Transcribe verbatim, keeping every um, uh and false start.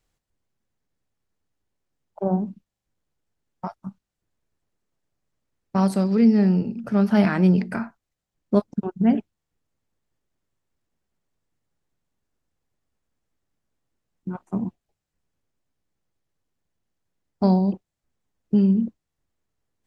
어, 맞아. 우리는 그런 사이 아니니까. 너무 좋은데? 맞아. 어, 음.